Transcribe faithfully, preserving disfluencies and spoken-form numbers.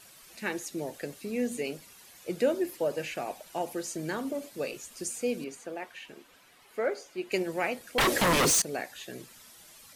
times more confusing, Adobe Photoshop offers a number of ways to save your selection. First, you can right-click on your selection